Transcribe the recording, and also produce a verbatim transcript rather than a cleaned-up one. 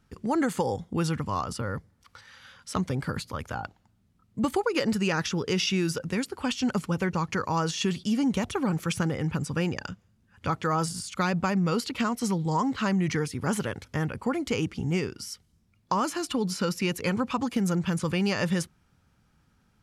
wonderful Wizard of Oz or something cursed like that. Before we get into the actual issues, there's the question of whether Doctor Oz should even get to run for Senate in Pennsylvania. Doctor Oz is described by most accounts as a longtime New Jersey resident, and according to A P News, Oz has told associates and Republicans in Pennsylvania of his